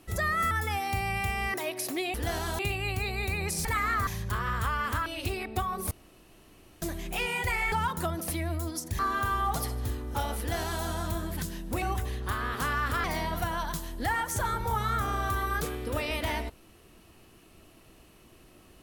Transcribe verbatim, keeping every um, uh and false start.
Darling, makes me love you. I keep on in and all confused. Out of love, will I ever love someone the way that